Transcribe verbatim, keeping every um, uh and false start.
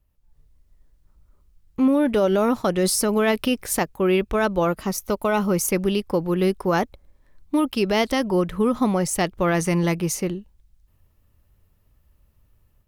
মোৰ দলৰ সদস্যগৰাকীক চাকৰিৰ পৰা বৰ্খাস্ত কৰা হৈছে বুলি ক'বলৈ কোৱাত মোৰ কিবা এটা গধুৰ সমস্যাত পৰা যেন লাগিছিল।